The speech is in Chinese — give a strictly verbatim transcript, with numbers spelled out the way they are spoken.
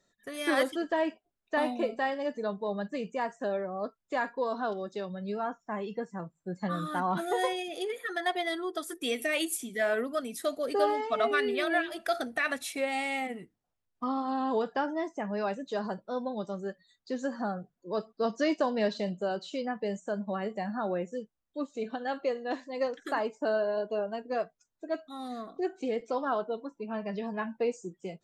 对呀、啊，如果是在在可以在那个吉隆坡，我们自己驾车，然后驾过的话，我觉得我们又要塞一个小时才能到啊。对，因为他们那边的路都是叠在一起的，如果你错过一个路口的话，你要绕一个很大的圈。啊，我到现在想回，我还是觉得很噩梦。我总之就是很，我我最终没有选择去那边生活，还是怎样？我也是不喜欢那边的那个塞车的那个这个嗯这个节奏吧，我真的不喜欢，感觉很浪费时间。